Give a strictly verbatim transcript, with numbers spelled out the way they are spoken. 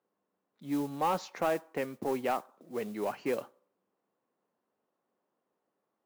You must try Tempoyak when you are here.